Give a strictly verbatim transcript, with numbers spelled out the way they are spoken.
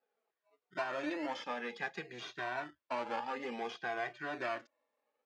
برای مشارکت بیشتر، آواهای مشترک را در